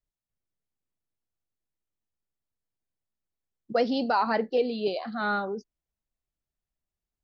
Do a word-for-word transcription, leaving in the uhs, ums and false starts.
वही बाहर के लिए, हाँ उस